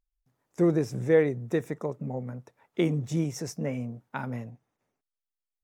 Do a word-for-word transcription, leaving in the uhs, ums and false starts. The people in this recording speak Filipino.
through this very difficult moment. In Jesus' name, amen.